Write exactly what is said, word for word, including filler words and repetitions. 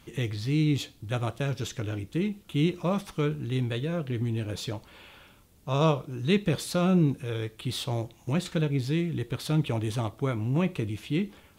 exige davantage de scolarité, qui offre les meilleures rémunérations. Or, les personnes euh, qui sont moins scolarisées, les personnes qui ont des emplois moins qualifiés,